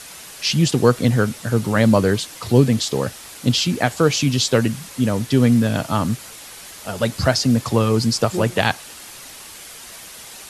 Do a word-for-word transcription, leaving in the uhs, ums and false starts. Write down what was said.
she used to work in her, her grandmother's clothing store. And she, at first she just started, you know, doing the, um, uh, like pressing the clothes and stuff like that.